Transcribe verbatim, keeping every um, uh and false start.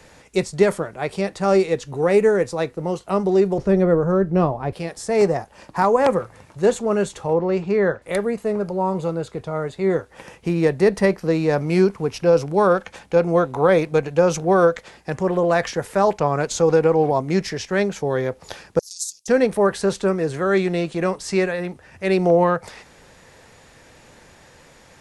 It's different. I can't tell you it's greater, it's like the most unbelievable thing I've ever heard. No, I can't say that. However, this one is totally here. Everything that belongs on this guitar is here. He uh, did take the uh, mute, which does work, doesn't work great, but it does work, and put a little extra felt on it so that it'll uh, mute your strings for you. But this tuning fork system is very unique. You don't see it any anymore.